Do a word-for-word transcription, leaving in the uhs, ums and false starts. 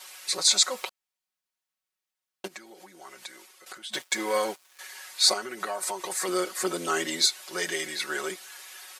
So let's just go play and do what we want to do. Acoustic duo, Simon and Garfunkel for the for the nineties, late eighties really.